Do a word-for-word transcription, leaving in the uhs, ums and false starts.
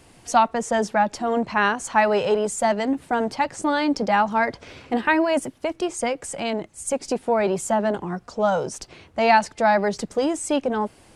S O P A says Raton Pass, Highway eighty-seven from Texline to Dalhart, and Highways fifty-six and sixty-four eighty-seven are closed. They ask drivers to please seek an alternative.